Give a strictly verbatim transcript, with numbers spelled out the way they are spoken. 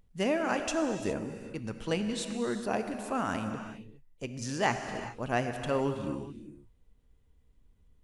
There I told them, in the plainest words I could find, exactly what I have told you.